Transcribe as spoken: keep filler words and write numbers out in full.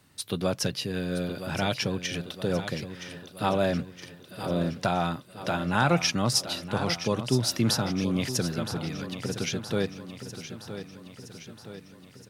stodvadsať hráčov, čiže toto je OK. Ale tá, tá náročnosť toho športu, s tým sa my nechceme zapodievať, pretože to je...